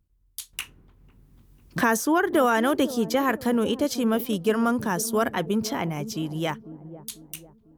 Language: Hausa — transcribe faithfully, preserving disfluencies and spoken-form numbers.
Kasuwar Dawanau da ke jihar Kano ita ce mafi girman kasuwar abinci a Najeriya.